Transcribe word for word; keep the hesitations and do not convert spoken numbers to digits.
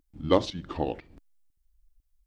Lassie card.